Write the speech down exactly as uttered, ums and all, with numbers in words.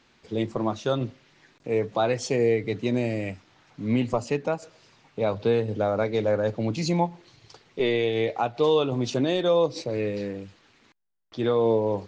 La información eh, parece que tiene mil facetas. Eh, a ustedes la verdad que le agradezco muchísimo. Eh, a todos los misioneros, eh, quiero